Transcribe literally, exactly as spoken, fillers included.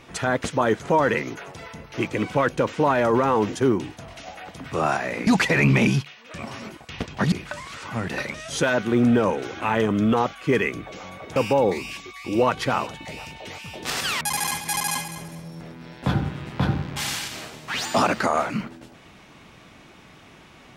Attacks by farting. He can fart to fly around, too. By... You kidding me? Are you farting? Sadly, no. I am not kidding. The bulge. Watch out. Otacon.